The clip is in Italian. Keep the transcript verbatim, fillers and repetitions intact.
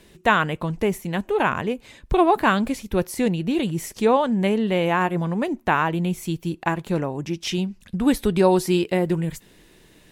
nei contesti naturali provoca anche situazioni di rischio nelle aree monumentali, nei siti archeologici. Due studiosi eh, dell'Università